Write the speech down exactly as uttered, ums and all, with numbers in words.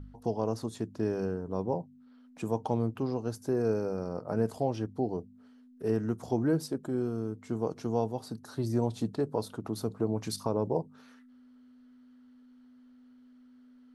rapport à la société euh, là-bas, tu vas quand même toujours rester euh, un étranger pour eux. Et le problème, c'est que tu vas, tu vas avoir cette crise d'identité parce que tout simplement, tu seras là-bas.